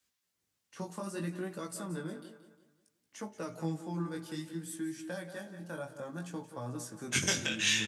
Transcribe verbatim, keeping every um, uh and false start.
Çok fazla elektronik aksam demek, çok daha konforlu ve keyifli bir sürüş derken bir taraftan da çok fazla sıkıntı.